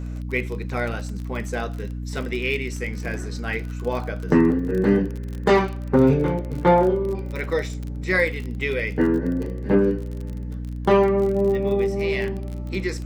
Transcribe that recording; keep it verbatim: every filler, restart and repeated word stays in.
Grateful Guitar Lessons points out that some of the eighties things has this nice walk up. This. But of course, Jerry didn't do a and move his hand. He just